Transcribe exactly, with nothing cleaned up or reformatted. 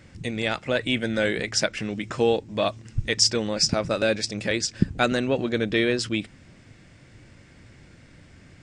in the applet, even though exception will be caught, but it's still nice to have that there just in case. And then what we're going to do is we